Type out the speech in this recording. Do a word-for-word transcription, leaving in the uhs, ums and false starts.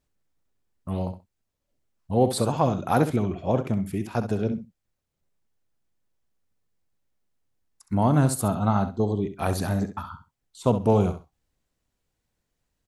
اه. هو بصراحة عارف لو الحوار كان في ايد حد غير. ما هو انا يا اسطى انا على الدغري عايز عايز صبايا.